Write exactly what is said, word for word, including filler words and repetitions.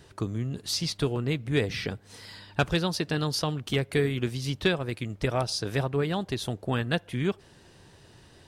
commune Sisteronnet-Buèche. À présent, c'est un ensemble qui accueille le visiteur avec une terrasse verdoyante et son coin nature.